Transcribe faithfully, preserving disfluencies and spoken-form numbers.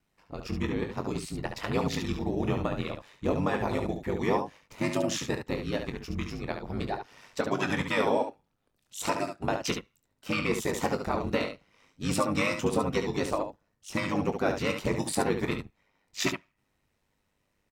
어, 준비를 하고 있습니다. 장영실 이후로 오 년 만이에요. 연말 방영 목표고요. 태종시대 때 이야기를 준비 중이라고 합니다. 자, 문제 드릴게요. 사극 맛집, 케이비에스의 사극 가운데 이성계 조선개국에서 세종조까지의 개국사를 그린 십